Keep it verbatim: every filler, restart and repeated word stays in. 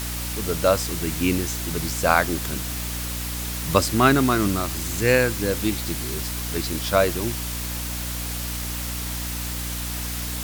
oder das oder jenes über dich sagen könnten. Was meiner Meinung nach sehr, sehr wichtig ist, welche Entscheidung,